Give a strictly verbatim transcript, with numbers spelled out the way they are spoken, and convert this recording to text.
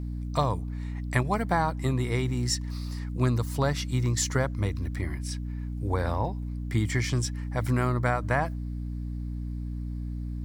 Oh, and what about in the eighties when the flesh-eating strep made an appearance? Well, pediatricians have known about that